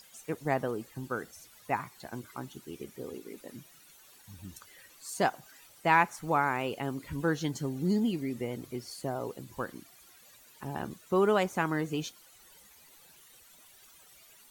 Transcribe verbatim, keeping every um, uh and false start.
it readily converts back to unconjugated bilirubin. Mm-hmm. So that's why um, conversion to lumirubin is so important. Um, photoisomerization